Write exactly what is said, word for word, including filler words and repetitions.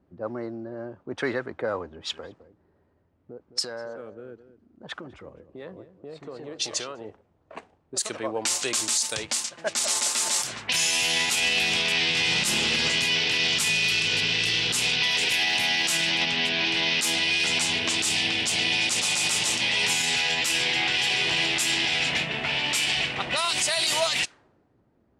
I mean, uh, we treat every car with respect. But uh, let's go and try it. Yeah, yeah, go on. You're itching to, aren't you? This could be one big mistake. I can't tell you what.